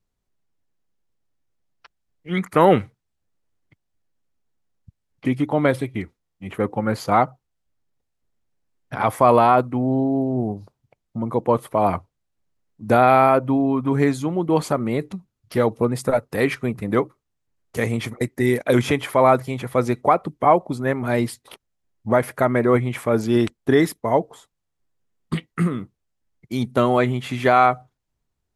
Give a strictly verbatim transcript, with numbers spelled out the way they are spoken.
Então, o que que começa aqui? A gente vai começar a falar do. Como é que eu posso falar? Da, do, do resumo do orçamento, que é o plano estratégico, entendeu? Que a gente vai ter. Eu tinha te falado que a gente ia fazer quatro palcos, né? Mas vai ficar melhor a gente fazer três palcos. Então a gente já